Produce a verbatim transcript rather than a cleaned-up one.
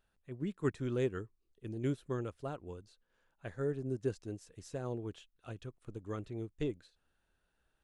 A week or two later, in the New Smyrna flatwoods, I heard in the distance a sound which I took for the grunting of pigs.